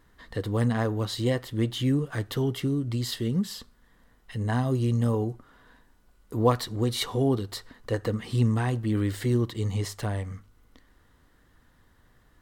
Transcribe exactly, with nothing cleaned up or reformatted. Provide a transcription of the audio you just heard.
that when I was yet with you, I told you these things, and now ye know what which holdeth, that the, he might be revealed in his time.